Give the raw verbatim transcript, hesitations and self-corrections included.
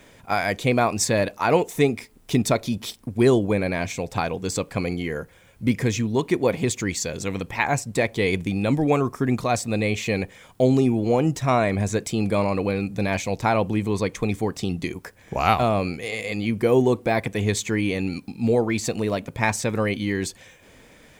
I came out and said, I don't think Kentucky will win a national title this upcoming year, because you look at what history says. Over the past decade, the number one recruiting class in the nation, only one time has that team gone on to win the national title. I believe it was like twenty fourteen Duke. Wow. Um, and you go look back at the history, and more recently, like the past seven or eight years,